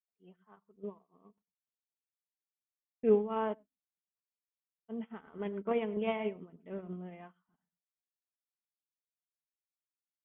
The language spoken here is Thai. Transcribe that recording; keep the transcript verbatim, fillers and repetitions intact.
ดีค่ะคุณหมอคือว่าปัญหามันก็ยังแย่อยู่เหมือนเดิมเลยอะค่ะ